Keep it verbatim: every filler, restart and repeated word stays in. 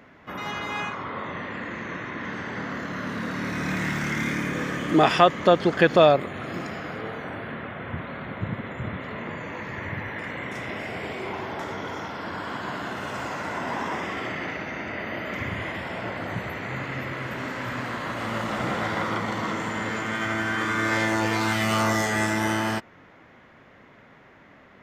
محطة القطار.